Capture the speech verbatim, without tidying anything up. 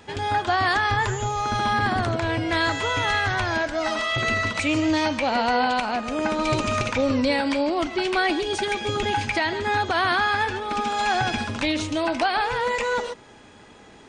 చిన్నబారు పుణ్యమూర్తి మహిషపురి చన్నబారు విష్ణుబారు